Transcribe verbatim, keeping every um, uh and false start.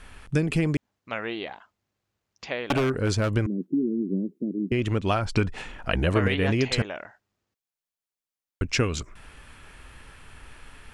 Then came the Maria Taylor. As have been my feelings after the engagement lasted, I never Maria made any attempt but chosen.